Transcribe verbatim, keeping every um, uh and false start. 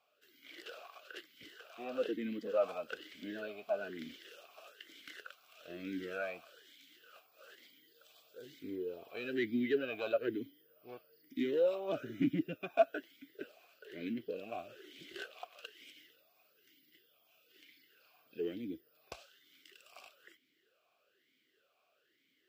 Kaya mo ito din mo sa rabe kanto. Hindi na makikita namin. And you're right. Yeah. Ayun na may guyam na naglalakad oh. What? Yeah. Ayun na pala nga. Lawanig eh.